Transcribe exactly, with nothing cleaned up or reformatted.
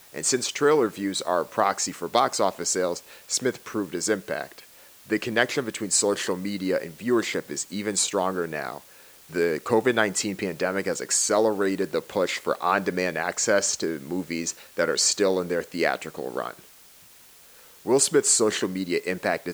And since trailer views are a proxy for box office sales, Smith proved his impact. The connection between social media and viewership is even stronger now. The COVID nineteen pandemic has accelerated the push for on-demand access to movies that are still in their theatrical run. Will Smith's social media impact is